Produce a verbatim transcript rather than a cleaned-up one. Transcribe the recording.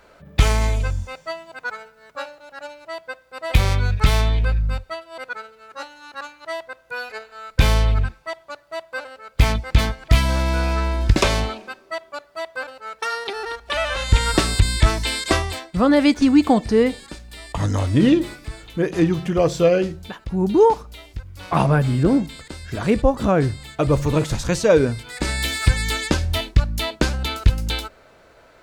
J'en avais dit oui compté. Ah non, ni? Mais et où que tu l'essayes? Bah, au bourg. Ah bah dis donc, je l'arrive pas cru. Ah bah faudrait que ça serait seul.